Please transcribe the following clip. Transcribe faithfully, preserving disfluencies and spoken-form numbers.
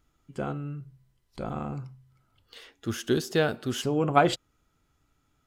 dann da. Du stößt ja, du so ein Reich.